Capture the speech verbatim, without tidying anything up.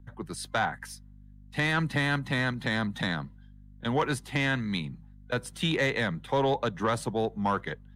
with the SPACs. Tam, tam, tam, tam, tam. And what does T A M mean? That's T A M, total addressable market.